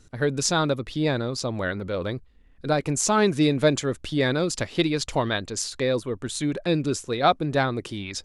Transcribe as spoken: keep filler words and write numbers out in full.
I heard the sound of a piano somewhere in the building, and I consigned the inventor of pianos to hideous torment as scales were pursued endlessly up and down the keys.